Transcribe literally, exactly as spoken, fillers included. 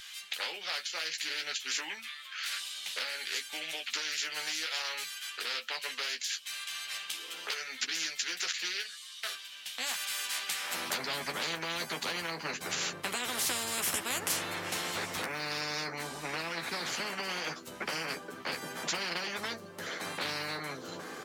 Oh, ga ik vijf keer in het seizoen. En ik kom op deze manier aan, uh, pak een beet, een drieëntwintig keer. Ja. En dan van één maart tot één augustus. En waarom zo uh, frequent? Uh, nou, ik ga van uh, uh, uh, twee redenen. Uh,